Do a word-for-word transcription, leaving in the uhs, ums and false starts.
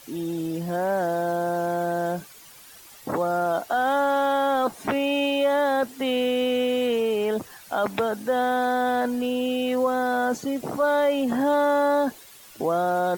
إيها وعافية الأبدان وصفائها